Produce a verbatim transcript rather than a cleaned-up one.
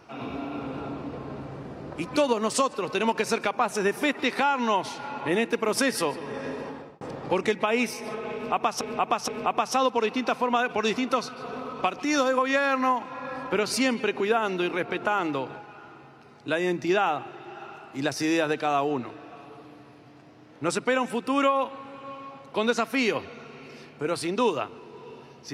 Y todos nosotros tenemos que ser capaces de festejarnos en este proceso, porque el país ha, pas ha, pas ha pasado por distintas formas, de, por distintos partidos de gobierno, pero siempre cuidando y respetando la identidad y las ideas de cada uno. Nos espera un futuro con desafíos, pero sin duda